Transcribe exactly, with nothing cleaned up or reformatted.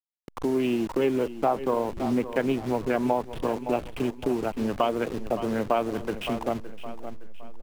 cui quello è stato il meccanismo che ha mosso la scrittura. Mio padre è stato mio padre per cinquanta